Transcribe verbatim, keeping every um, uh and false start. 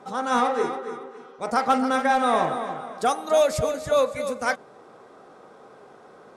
খানা হবে কথা কন না কেন চন্দ্র সূর্য কিছু থাকে